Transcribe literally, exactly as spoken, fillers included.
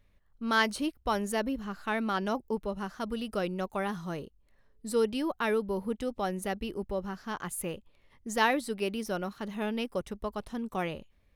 মাঝীক পঞ্জাবী ভাষাৰ মানক উপভাষা বুলি গণ্য কৰা হয়, যদিও আৰু বহুতো পঞ্জাবী উপভাষা আছে যাৰ যোগেদি জনসাধাৰণে কথোপকথন কৰে।